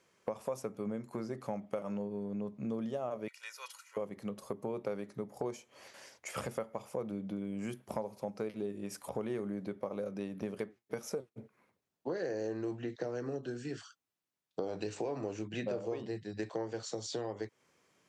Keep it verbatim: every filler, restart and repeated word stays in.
Parfois, ça peut même causer qu'on perd nos, nos, nos liens avec les autres, tu vois, avec notre pote, avec nos proches. Tu préfères parfois de, de juste prendre ton tel et scroller au lieu de parler à des, des vraies personnes. Ouais, on oublie carrément de vivre. Euh, des fois, moi, j'oublie Bah d'avoir oui, des, des, des conversations avec.